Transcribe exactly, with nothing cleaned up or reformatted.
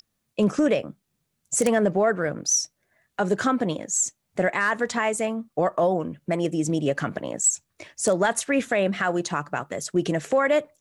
including sitting on the boardrooms of the companies that are advertising or own many of these media companies. So let's reframe how we talk about this. We can afford it.